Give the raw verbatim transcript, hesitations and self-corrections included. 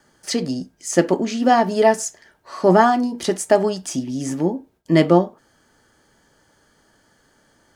středí se používá výraz chování představující výzvu nebo